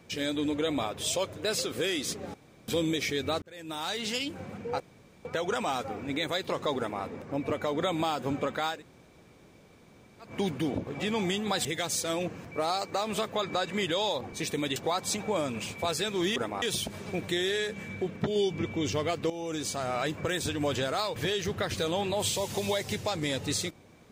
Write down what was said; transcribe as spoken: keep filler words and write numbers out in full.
mexendo no gramado. Só que dessa vez vamos mexer da drenagem até o gramado. Ninguém vai trocar o gramado. Vamos trocar o gramado, vamos trocar tudo, de no mínimo mais irrigação, para darmos uma qualidade melhor, sistema de quatro, cinco anos. Fazendo isso com que o público, os jogadores, a imprensa de modo geral, veja o Castelão não só como equipamento, e sim